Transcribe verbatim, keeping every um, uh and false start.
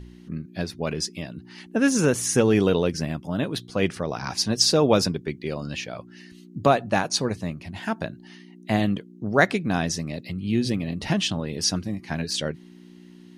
as what is in. Now, this is a silly little example, and it was played for laughs, and it so wasn't a big deal in the show. But that sort of thing can happen. And recognizing it and using it intentionally is something that kind of started